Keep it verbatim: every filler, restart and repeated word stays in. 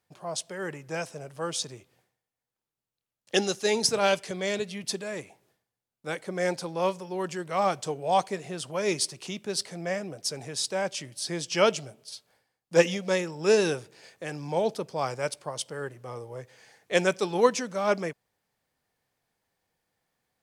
and prosperity, death and adversity. In the things that I have commanded you today, that command to love the Lord your God, to walk in his ways, to keep his commandments and his statutes, his judgments, that you may live and multiply. That's prosperity, by the way. And that the Lord your God may